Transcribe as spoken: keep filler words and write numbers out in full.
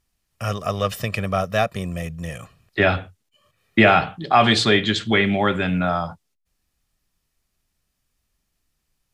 I, I love thinking about that being made new. Yeah. Yeah. Obviously just way more than, uh,